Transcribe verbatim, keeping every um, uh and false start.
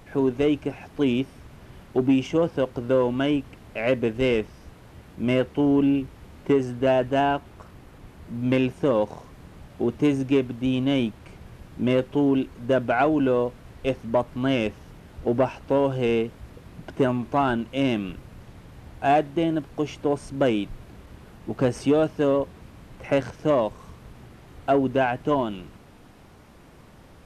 حوذيك حطيث وبيشوثق ذوميك عبذيث ميطول تزداداق ملثوخ وتزقب دينيك ميطول دبعولو اثبطنيث وبحطوه بتنطان ام ادين بقشتو صبيت وكسيوثو تحخثوخ او دعتون